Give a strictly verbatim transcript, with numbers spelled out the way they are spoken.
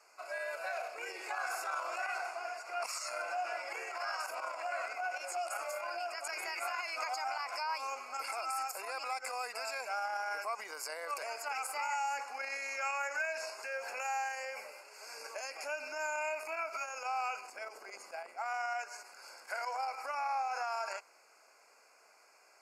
Deserved it. That's right, flag we Irish to claim. It can never belong to free staters who have brought on it.